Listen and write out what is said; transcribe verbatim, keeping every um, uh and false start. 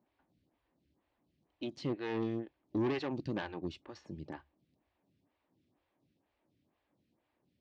이 책을 오래전부터 나누고 싶었습니다.